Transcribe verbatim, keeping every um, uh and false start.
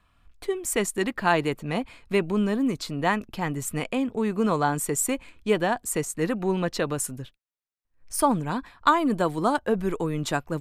Tüm sesleri kaydetme ve bunların içinden kendisine en uygun olan sesi ya da sesleri bulma çabasıdır. Sonra aynı davula öbür oyuncakla